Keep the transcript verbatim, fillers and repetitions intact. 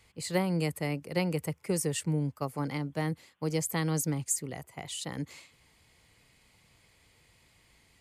és rengeteg, rengeteg közös munka van ebben, hogy aztán az megszülethessen.